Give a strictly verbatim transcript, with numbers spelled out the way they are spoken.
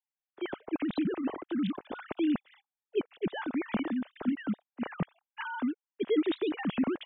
because you don't know what the results are. See, it's, it's obvious. Um, it's interesting as you look